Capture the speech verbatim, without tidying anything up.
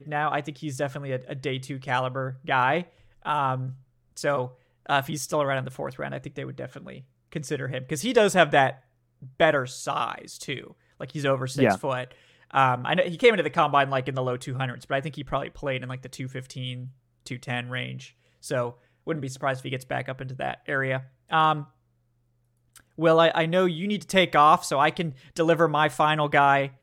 now. I think he's definitely a, a day two caliber guy. Um, so uh, if he's still around in the fourth round, I think they would definitely consider him because he does have that better size too. Like he's over six yeah. foot. Um, I know he came into the combine like in the low two hundreds, but I think he probably played in like the two fifteen, two ten range. So wouldn't be surprised if he gets back up into that area. Um, Will, I, I know you need to take off, so I can deliver my final guy